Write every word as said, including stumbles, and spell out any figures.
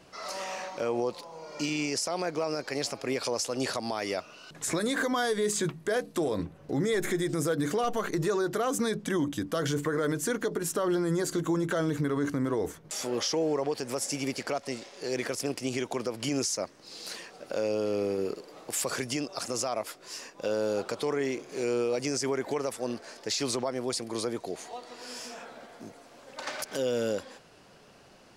Вот. И самое главное, конечно, приехала слониха Майя. Слониха Майя весит пять тонн, умеет ходить на задних лапах и делает разные трюки. Также в программе цирка представлены несколько уникальных мировых номеров. В шоу работает двадцатидевятикратный рекордсмен книги рекордов Гиннесса Фахриддин Ахназаров, который, один из его рекордов, он тащил зубами восемь грузовиков.